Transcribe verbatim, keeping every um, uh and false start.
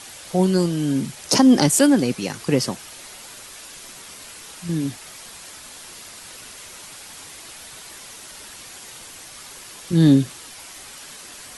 보는, 찾, 아니, 쓰는 앱이야. 그래서. 음, 음.